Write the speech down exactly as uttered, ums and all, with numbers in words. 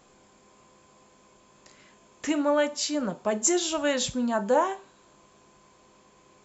ты молодчина поддерживаешь меня да